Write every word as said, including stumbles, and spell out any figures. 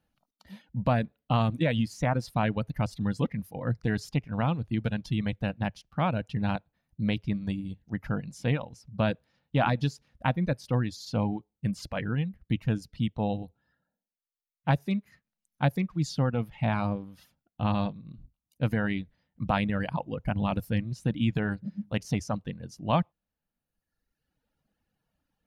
But um, yeah, you satisfy what the customer is looking for. They're sticking around with you, but until you make that next product, you're not making the recurring sales. But yeah, I just, I think that story is so inspiring because people, I think, I think we sort of have um, a very binary outlook on a lot of things that either, like say something is luck